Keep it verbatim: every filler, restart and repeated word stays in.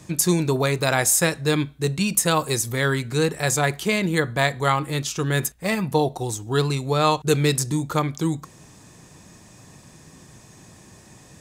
tuned the way that I set them, the detail is very good as I can hear background instruments and vocals really well. The mids do come through